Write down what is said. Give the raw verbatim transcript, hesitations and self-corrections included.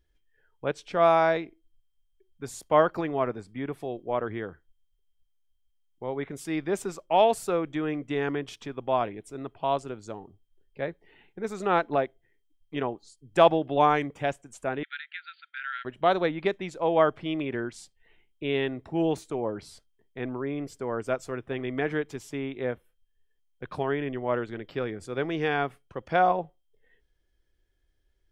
Let's try the sparkling water, this beautiful water here. Well, we can see this is also doing damage to the body. It's in the positive zone, okay? And this is not like, you know, double-blind tested study, but it gives us a better average. By the way, you get these O R P meters in pool stores and marine stores, that sort of thing. They measure it to see if the chlorine in your water is going to kill you. So then we have Propel.